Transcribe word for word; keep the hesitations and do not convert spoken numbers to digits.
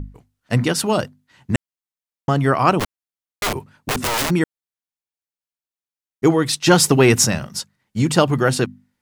And guess what? Now on your auto with Premier, it works just the way it sounds. You tell Progressive